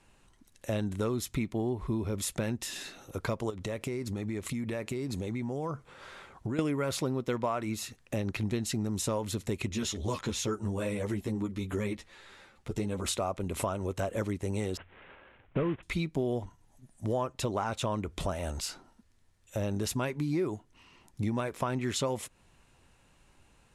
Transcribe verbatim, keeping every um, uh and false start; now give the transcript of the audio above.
And those people who have spent a couple of decades, maybe a few decades, maybe more, really wrestling with their bodies and convincing themselves if they could just look a certain way, everything would be great, but they never stop and define what that everything is. Those people want to latch on to plans. And this might be you. You might find yourself